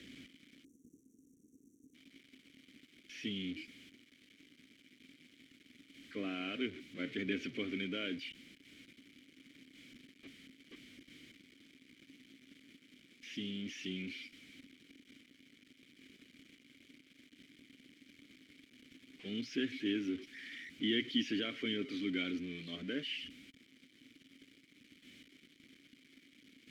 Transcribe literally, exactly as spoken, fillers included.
Sim, claro. Vai perder essa oportunidade? Sim, sim. Com certeza. E aqui, você já foi em outros lugares no Nordeste?